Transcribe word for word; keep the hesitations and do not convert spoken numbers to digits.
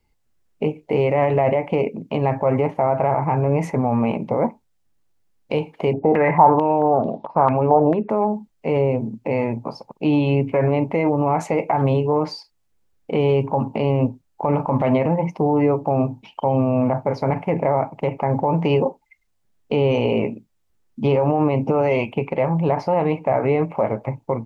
Este era el área que, en la cual yo estaba trabajando en ese momento, ¿ves? Este, pero es algo, o sea, muy bonito, eh, eh, o sea, y realmente uno hace amigos eh, con, eh, con los compañeros de estudio, con, con las personas que, traba- que están contigo. eh, Llega un momento de que creas un lazo de amistad bien fuerte,